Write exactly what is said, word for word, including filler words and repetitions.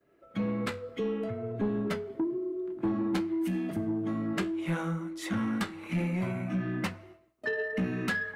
여전히